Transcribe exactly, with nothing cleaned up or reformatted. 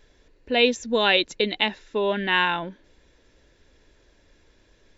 Place white in f four now.